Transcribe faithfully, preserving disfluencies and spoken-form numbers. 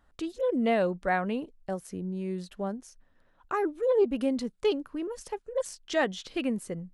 "Do you know, Brownie," Elsie mused once, "I really begin to think we must have misjudged Higginson.